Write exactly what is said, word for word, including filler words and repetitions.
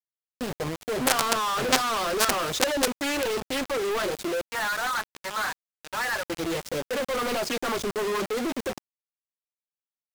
No, no, no, yo le mentí, le mentí porque bueno, si me decía la verdad, más que más, no era lo que quería hacer, pero por lo menos así estamos un poco contentos.